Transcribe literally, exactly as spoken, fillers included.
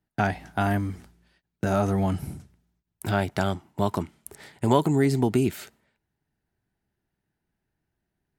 Hi, I'm the other one. Hi, Dom. Welcome. And welcome to Reasonable Beef.